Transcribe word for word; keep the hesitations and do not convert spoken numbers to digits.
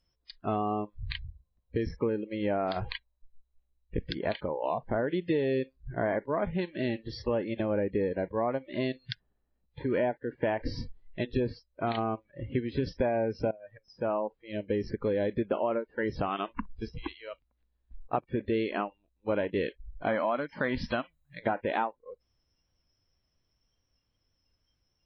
Um, basically, let me uh, get the echo off. I already did. Alright, I brought him in just to let you know what I did. I brought him in to After Effects, and just, um, he was just as uh, himself, you know, basically. I did the auto trace on him, just to get you up, up to date on what I did. I auto traced him, and got the output.